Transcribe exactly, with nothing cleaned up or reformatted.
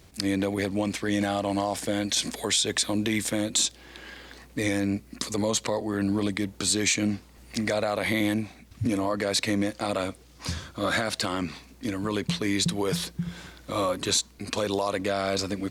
And uh, we had one three and out on offense, four six on defense. And for the most part, we were in really good position and got out of hand. You know, our guys came in out of uh, halftime, you know, really pleased with uh, just played a lot of guys. I think we